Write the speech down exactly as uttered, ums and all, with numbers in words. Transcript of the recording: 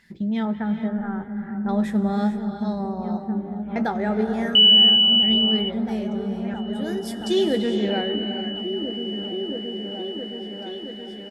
频尿上升啊，然后什么呃海岛要被淹了，但是因为人类怎么怎么样，我觉得这个就是有点儿